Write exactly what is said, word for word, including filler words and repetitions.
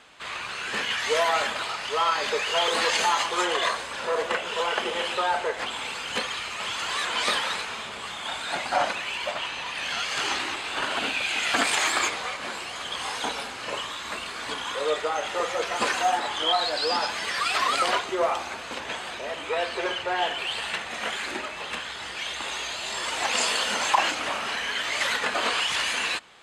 Warren, Ryan, Dakota to top three. Dakota getting collected in traffic. Little drive circle coming back. Norman, Lux. Thank you up. And get to the fence.